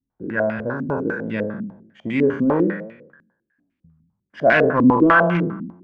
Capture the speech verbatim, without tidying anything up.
يعني يعني شديد شوي، مش عارف رمضان.